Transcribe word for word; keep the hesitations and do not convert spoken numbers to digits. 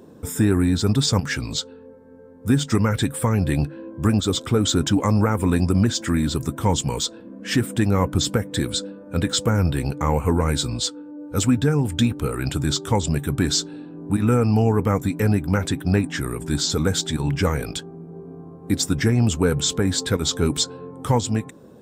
theories and assumptions. This dramatic finding brings us closer to unraveling the mysteries of the cosmos, shifting our perspectives and expanding our horizons. As we delve deeper into this cosmic abyss, we learn more about the enigmatic nature of this celestial giant. It's the James Webb Space Telescope's cosmic